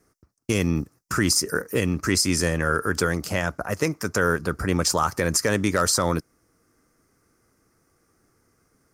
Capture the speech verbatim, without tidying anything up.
in pre in preseason or, or during camp. I think that they're they're pretty much locked in. It's going to be Garcon.